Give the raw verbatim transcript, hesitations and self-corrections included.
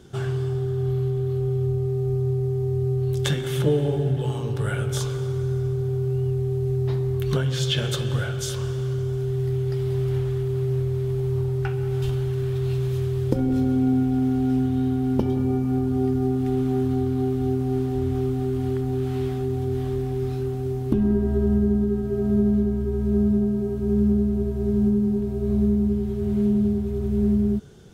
Take four long breaths. Nice, gentle breaths.